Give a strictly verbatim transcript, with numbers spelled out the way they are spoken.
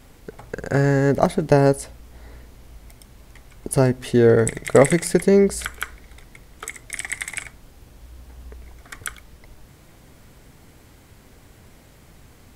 And after that, type here graphics settings.